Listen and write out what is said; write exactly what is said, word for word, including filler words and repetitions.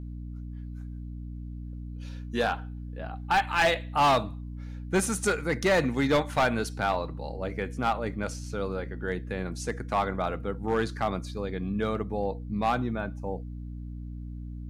Yeah, yeah. I, I, um, this is to, again, we don't find this palatable. Like, it's not like necessarily like a great thing. I'm sick of talking about it, but Rory's comments feel like a notable, monumental